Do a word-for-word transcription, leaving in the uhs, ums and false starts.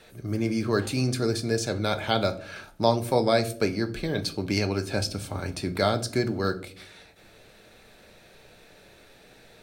Many of you who are teens who are listening to this have not had a long, full life, but your parents will be able to testify to God's good work